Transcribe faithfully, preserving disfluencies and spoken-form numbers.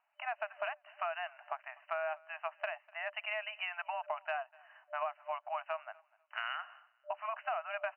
Kanske att du får rätt för den faktiskt. För att du sa stress. Jag tycker det ligger in the ballpark där med varför folk går i sömnen. Mm. Och för vuxna då är det bäst